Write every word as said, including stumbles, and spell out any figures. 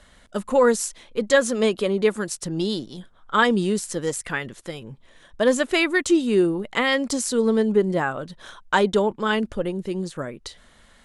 Of course, it doesn't make any difference to me. I'm used to this kind of thing. But as a favor to you and to Suleiman bin Daud, I don't mind putting things right.